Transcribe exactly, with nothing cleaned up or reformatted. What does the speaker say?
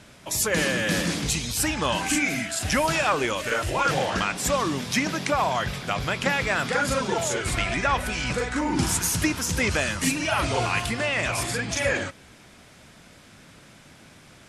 Gene Seymour, Keys, Joey Elliott, Def Leppard, Matt Sorum, Gene Clark, Doug McKagan, Guns N' Roses, Billy Duffy, The Goose, Steve Stevens, Billy Angle, Mikey Nails, and Jim.